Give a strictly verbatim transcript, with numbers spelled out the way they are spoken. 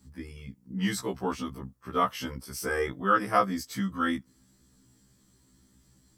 the musical portion of the production to say, we already have these two great